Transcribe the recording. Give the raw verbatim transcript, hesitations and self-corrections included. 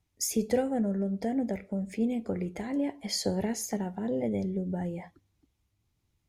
Si trova non lontano dal confine con l'Italia e sovrasta la valle dell'Ubaye.